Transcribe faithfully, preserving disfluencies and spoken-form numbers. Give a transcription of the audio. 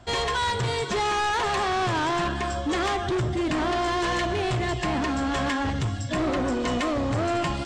मान जा ना ठुकरा मेरा प्यार, ओ